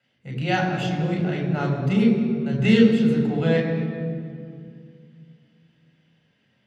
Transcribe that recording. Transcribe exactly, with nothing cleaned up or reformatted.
הגיע השינוי ההתנהגותי, נדיר שזה קורה